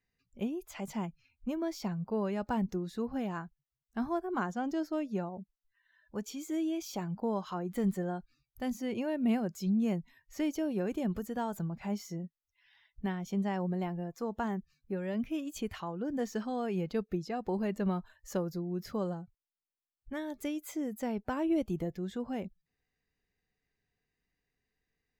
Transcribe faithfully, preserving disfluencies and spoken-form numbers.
诶，彩彩，你有没有想过要办读书会啊？然后他马上就说有。我其实也想过好一阵子了，但是因为没有经验，所以就有一点不知道怎么开始。那现在我们两个作伴，有人可以一起讨论的时候，也就比较不会这么手足无措了。那这一次在八月底的读书会，